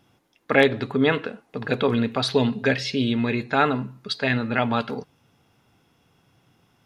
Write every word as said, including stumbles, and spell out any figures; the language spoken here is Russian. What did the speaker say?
Проект документа, подготовленный послом Гарсией Моританом, постоянно дорабатывался.